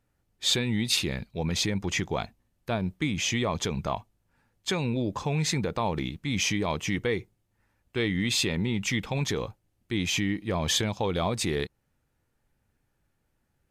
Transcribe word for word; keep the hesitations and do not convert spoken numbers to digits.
深与浅我们先不去管，但必须要证道。证悟空性的道理必须要具备。对于显密具通者，必须要深厚了解